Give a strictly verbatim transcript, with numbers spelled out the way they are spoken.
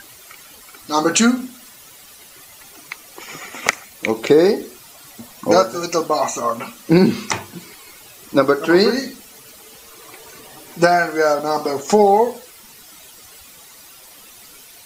Number two. Okay. That oh. little bastard. Mm. Number, number three. three. Then we have number four.